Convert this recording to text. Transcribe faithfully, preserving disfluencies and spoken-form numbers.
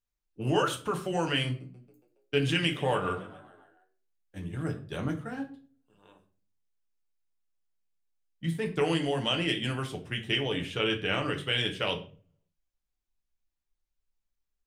worse performing than Jimmy Carter, and you're a Democrat? You think throwing more money at universal pre-K while you shut it down or expanding the child